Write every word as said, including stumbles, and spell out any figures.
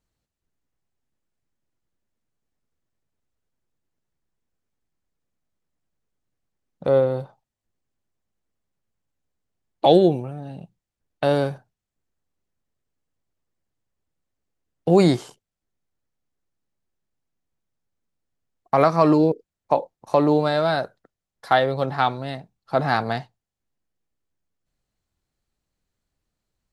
เออตูมเลยเอออุ้ยเอาแล้วเขารู้เขาเขารู้ไหมว่าใครเป็นคนทำเนี่ยเขาถามไหม